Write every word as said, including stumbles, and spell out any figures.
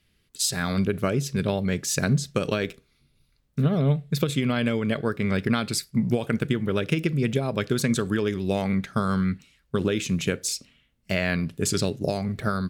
sound advice and it all makes sense. But like, I don't know, especially, you know, I know in networking, like you're not just walking up to people and be like, hey, give me a job. Like those things are really long-term relationships. And this is a long-term